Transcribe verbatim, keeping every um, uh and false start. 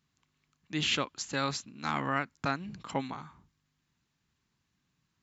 This shop sells Navratan Korma